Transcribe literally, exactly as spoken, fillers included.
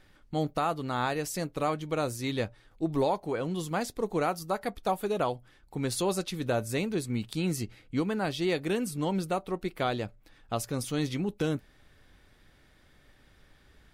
Montado na área central de Brasília, o bloco é um dos mais procurados da capital federal. Começou as atividades em dois mil e quinze e homenageia grandes nomes da Tropicália. As canções de Mutantes